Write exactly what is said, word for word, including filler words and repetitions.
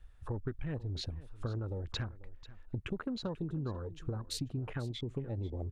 for prepared himself for another attack, and took himself into Norwich without seeking counsel from anyone,